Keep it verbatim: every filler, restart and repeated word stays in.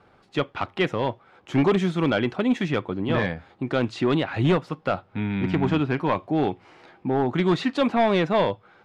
지역 밖에서 중거리 슛으로 날린 터닝 슛이었거든요. 네. 그러니까 지원이 아예 없었다. 음. 이렇게 보셔도 될 것 같고 뭐 그리고 실점 상황에서